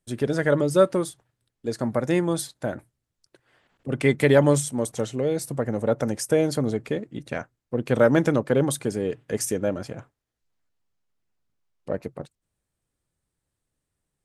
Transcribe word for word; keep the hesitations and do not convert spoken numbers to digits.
Si quieren sacar más datos, les compartimos, tan. Porque queríamos mostrárselo esto para que no fuera tan extenso, no sé qué, y ya. Porque realmente no queremos que se extienda demasiado. Para que